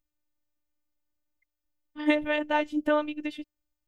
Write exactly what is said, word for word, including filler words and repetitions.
Ah, é verdade. Então, amigo, deixa eu